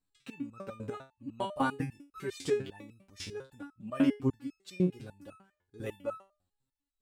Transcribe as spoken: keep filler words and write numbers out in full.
ꯃꯇꯝꯗ ꯃꯄꯥꯟꯗꯒꯤ ꯈ꯭ꯔꯤꯁꯇꯤꯌꯟ ꯂꯥꯏꯅꯤꯡ ꯄꯨꯁꯤꯜꯂꯛꯇꯨꯅ ꯃꯅꯤꯄꯨꯔꯒꯤ ꯆꯤꯡꯒꯤ ꯂꯝꯗ ꯂꯩꯕ